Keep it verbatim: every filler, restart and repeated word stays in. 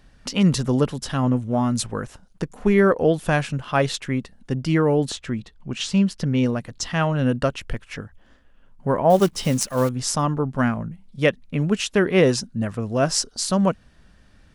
Into the little town of Wandsworth, the queer, old-fashioned high street, the dear old street, which seems to me like a town in a Dutch picture, where all the tints are of a somber brown, yet in which there is, nevertheless, so much